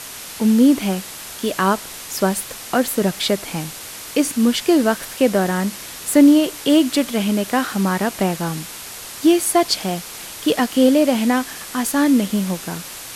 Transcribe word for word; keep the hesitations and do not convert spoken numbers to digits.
امید ہے کہ آپ سوستھ اور سرکشت ہیں۔ اس مشکل وقت کے دوران سنیے ایک جٹ رہنے کا ہمارا پیغام۔ یہ سچ ہے کہ اکیلے رہنا آسان نہیں ہوگا،